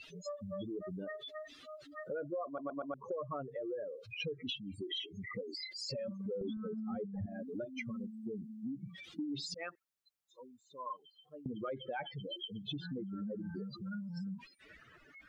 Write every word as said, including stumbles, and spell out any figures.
video of that. And I brought my, my, my Korhan Erel, Turkish musician, who plays samplers, plays iPad, electronic things. We, we were sampling his own songs, playing them right back to them, and it just made the night and day.